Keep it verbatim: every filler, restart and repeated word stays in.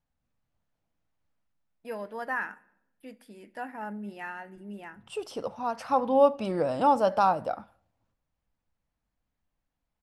有多大？具体多少米呀？厘米呀？具体的话，差不多比人要再大一点儿。